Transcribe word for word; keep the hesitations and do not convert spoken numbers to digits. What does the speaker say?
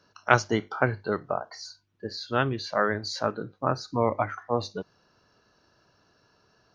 As they patted their backs, the Tsunami Sirens sounded once more across them.